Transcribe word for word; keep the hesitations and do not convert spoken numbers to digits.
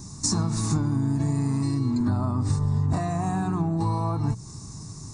Suffered enough and